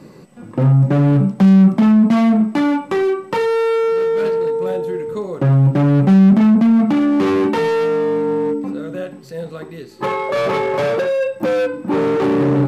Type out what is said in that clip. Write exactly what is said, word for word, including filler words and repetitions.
Basically playing through the chord. So that sounds like this.